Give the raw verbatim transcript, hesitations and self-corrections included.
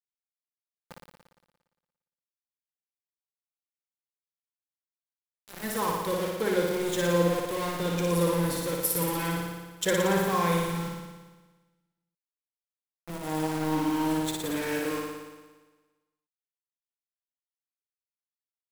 Esatto, per quello ti dicevo molto vantaggiosa come situazione. Cioè, come fai? No, no, non ci credo.